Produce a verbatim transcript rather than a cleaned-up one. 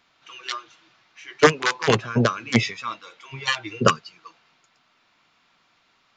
中央局是中国共产党历史上的中央领导机构。